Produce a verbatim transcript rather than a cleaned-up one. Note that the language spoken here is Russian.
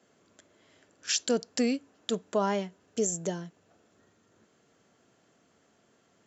что ты тупая пизда